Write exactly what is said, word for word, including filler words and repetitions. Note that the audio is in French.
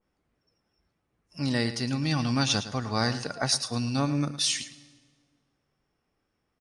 Il a été nommé en hommage à Paul Wild, astronome suisse.